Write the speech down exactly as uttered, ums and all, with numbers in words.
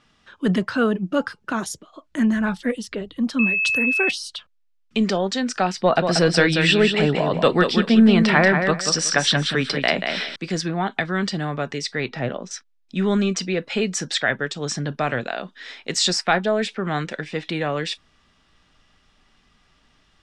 with the code BOOKGOSPEL, and that offer is good until March thirty-first. Indulgence Gospel episodes are usually paywalled, but we're keeping the entire books discussion free today because we want everyone to know about these great titles. You will need to be a paid subscriber to listen to Butter, though. It's just five dollars per month or fifty dollars